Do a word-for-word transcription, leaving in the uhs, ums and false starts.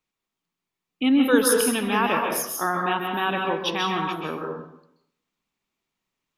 Inverse kinematics are a mathematical challenge program.